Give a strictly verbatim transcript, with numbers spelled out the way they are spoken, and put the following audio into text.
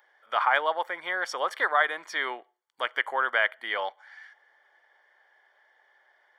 the high level thing here. So let's get right into like the quarterback deal.